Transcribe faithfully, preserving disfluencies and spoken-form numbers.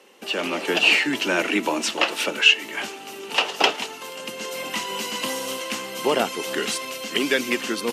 Atyámnak egy hűtlen ribanc volt a felesége. Barátok közt minden hétköznap